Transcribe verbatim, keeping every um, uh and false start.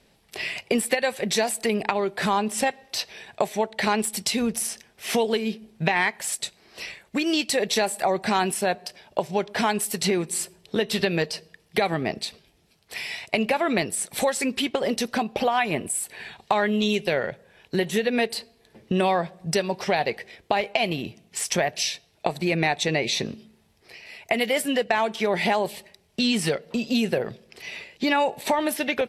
Instead of adjusting our concept of what constitutes fully vaxxed, we need to adjust our concept of what constitutes legitimate government. And governments forcing people into compliance are neither legitimate nor democratic by any stretch of the imagination. And it isn't about your health either. either. You know, pharmaceutical